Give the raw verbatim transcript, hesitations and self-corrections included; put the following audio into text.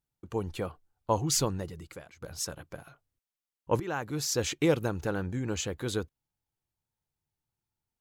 pontja a huszonnegyedik versben szerepel. A világ összes érdemtelen bűnöse között